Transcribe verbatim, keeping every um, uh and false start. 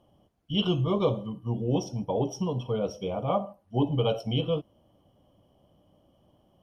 Ihre Bürgerbüros in Bautzen und Hoyerswerda wurden bereits mehrere